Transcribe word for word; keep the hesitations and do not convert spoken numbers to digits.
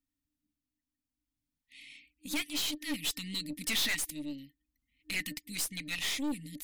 Я не считаю, что много путешествовала. Этот пусть небольшой, но